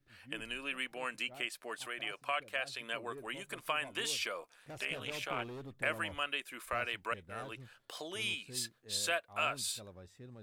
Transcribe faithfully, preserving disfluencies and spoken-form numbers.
and the newly reborn D K Sports Radio podcasting network, where you can find this show, Daily Shot, every Monday through Friday bright and early. Please set us